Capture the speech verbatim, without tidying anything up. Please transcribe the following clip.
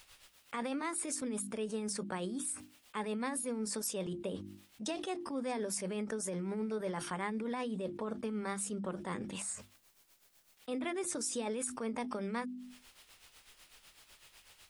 Además es una estrella en su país, además de un socialité, ya que acude a los eventos del mundo de la farándula y deporte más importantes. En redes sociales cuenta con más